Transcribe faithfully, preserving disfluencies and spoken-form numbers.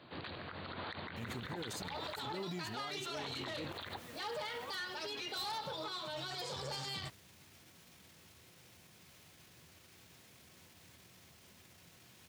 In comparison, abilities-wise oriented. 有請站結果同學為我哋送上嘅。